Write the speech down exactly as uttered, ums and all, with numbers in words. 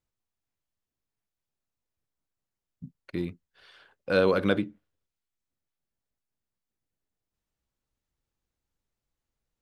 اوكي. آه واجنبي؟